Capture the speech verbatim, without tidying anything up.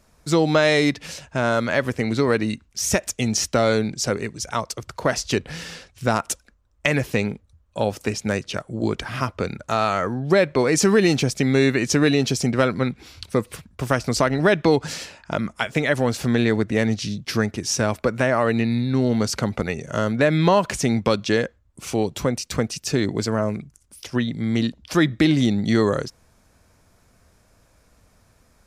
It was all made, um, everything was already set in stone, so it was out of the question that anything of this nature would happen. Uh, Red Bull, it's a really interesting move. It's a really interesting development for p- professional cycling. Red Bull, um, I think everyone's familiar with the energy drink itself, but they are an enormous company. Um, their marketing budget for twenty twenty-two was around three, mil- three billion euros.